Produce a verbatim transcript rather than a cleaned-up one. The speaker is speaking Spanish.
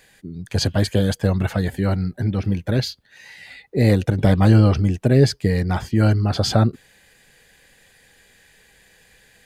que sepáis que este hombre falleció en, en dos mil tres, el treinta de mayo de dos mil tres, que nació en Mazatlán.